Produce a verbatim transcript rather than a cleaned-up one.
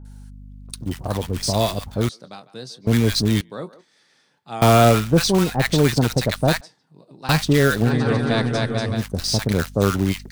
You probably saw a post about this when this news broke. Uh, this one actually is going to take effect. Last year, it went into effect back, back, back, the second or third week